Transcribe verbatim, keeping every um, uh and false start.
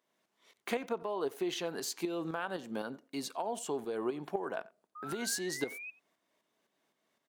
Capable, efficient, skilled management is also very important. This is the